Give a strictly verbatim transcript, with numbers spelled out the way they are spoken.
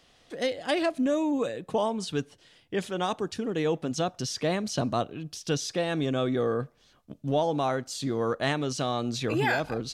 I have no qualms with if an opportunity opens up to scam somebody, to scam, you know, your Walmarts, your Amazons, your yeah. whoever's.